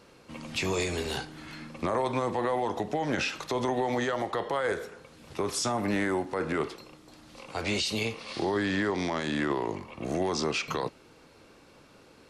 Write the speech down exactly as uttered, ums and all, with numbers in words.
Чего именно? Народную поговорку помнишь? Кто другому яму копает, тот сам в нее упадет. Объясни. Ой, ё-моё, во зашкал.